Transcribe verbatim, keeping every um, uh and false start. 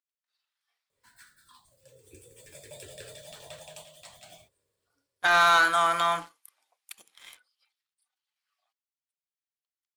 Ah, no, no.